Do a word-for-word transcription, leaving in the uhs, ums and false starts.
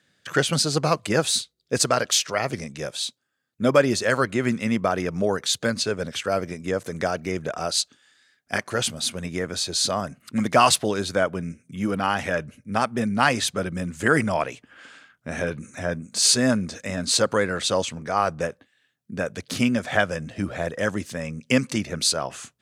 Christmas is about gifts. It's about extravagant gifts. Nobody has ever given anybody a more expensive and extravagant gift than God gave to us at Christmas when he gave us his son. And the gospel is that when you and I had not been nice, but had been very naughty, had had sinned and separated ourselves from God, that that the King of heaven, who had everything, emptied himself